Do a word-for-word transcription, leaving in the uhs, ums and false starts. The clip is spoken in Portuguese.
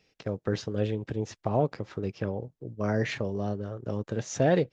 que é o personagem principal, que eu falei que é o, o Marshall lá da, da outra série,